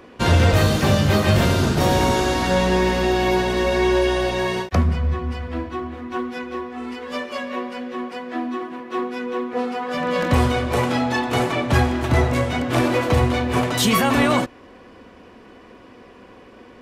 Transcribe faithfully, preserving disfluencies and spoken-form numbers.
刻むよ。